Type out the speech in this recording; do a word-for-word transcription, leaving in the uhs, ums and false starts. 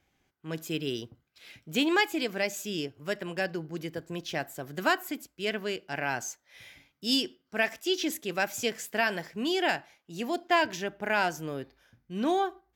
матерей. День матери в России в этом году будет отмечаться в двадцать первый раз. И практически во всех странах мира его также празднуют, но